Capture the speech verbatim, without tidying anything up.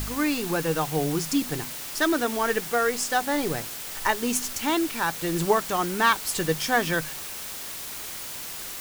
agree whether the hole was deep enough. Some of them wanted to bury stuff anyway. At least ten captains worked on maps to the treasure